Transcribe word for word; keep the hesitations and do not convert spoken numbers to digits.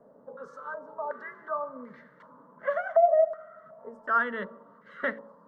The size of our ding dong. It's tiny.